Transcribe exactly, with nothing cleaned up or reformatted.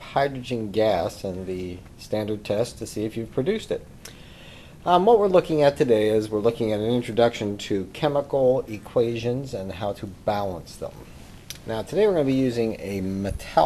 hydrogen gas and the standard test to see if you've produced it. Um, what we're looking at today is we're looking at an introduction to chemical equations and how to balance them. Now today we're going to be using a metallic